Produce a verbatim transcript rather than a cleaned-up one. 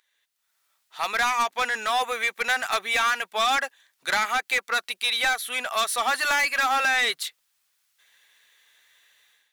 हमरा अपन नव विपणन अभियान पर ग्राहक के प्रतिक्रिया सुनि असहज लागि रहल अछि।